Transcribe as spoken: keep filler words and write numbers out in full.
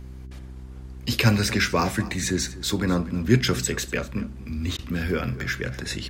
Ich kann das Geschwafel dieses sogenannten Wirtschaftsexperten nicht mehr hören, beschwerte sich